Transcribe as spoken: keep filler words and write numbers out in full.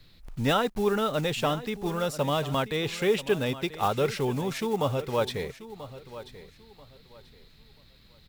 ન્યાયપૂર્ણ અને શાંતિપૂર્ણ સમાજ માટે શ્રેષ્ઠ નૈતિક આદર્શોનું શું મહત્વ છે?